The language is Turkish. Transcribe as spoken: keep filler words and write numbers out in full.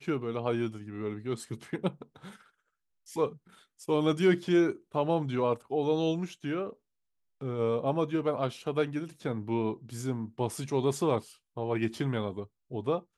bakıyor böyle hayırdır gibi böyle bir göz kırpıyor. So- Sonra diyor ki tamam diyor artık olan olmuş diyor. Ee, ama diyor ben aşağıdan gelirken bu bizim basınç odası var. Hava geçirmeyen oda. Oda.